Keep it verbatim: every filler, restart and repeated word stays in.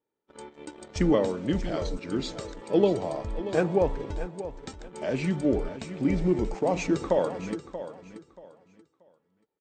To our new passengers, aloha and welcome. As you board, please move across your car to make